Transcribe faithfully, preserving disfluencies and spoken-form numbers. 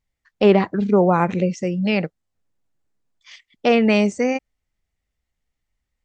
era robarle ese dinero. En ese